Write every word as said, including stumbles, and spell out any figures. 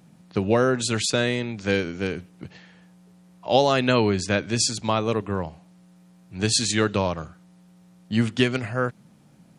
the words they're saying, the the all I know is that this is my little girl. And this is your daughter. You've given her